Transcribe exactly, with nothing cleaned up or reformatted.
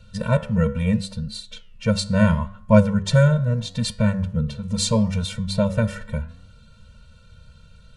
is admirably instanced just now by the return and disbandment of the soldiers from South Africa.